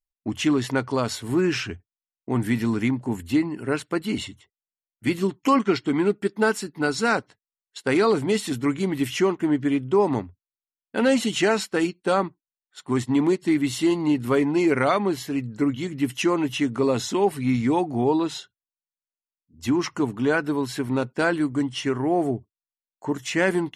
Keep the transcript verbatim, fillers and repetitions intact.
училась на класс выше, он видел Римку в день раз по десять. Видел только, что минут пятнадцать назад стояла вместе с другими девчонками перед домом. Она и сейчас стоит там, сквозь немытые весенние двойные рамы, среди других девчоночьих голосов ее голос. Дюшка вглядывался в Наталью Гончарову, курчавенький